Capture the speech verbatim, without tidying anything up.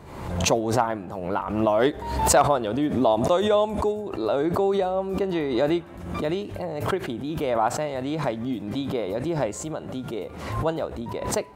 做晒唔同男女，即係可能有啲男低音高、女高音，跟住有啲有啲誒 creepy 啲嘅把聲，有啲係圓啲嘅，有啲係斯文啲嘅、溫柔啲嘅，即係